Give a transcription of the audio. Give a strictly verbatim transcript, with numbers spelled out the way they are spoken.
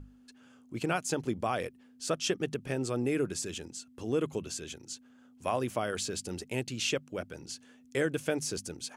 We cannot simply buy it. Such shipment depends on NATO decisions, political decisions, volley fire systems, anti-ship weapons, air defense systems,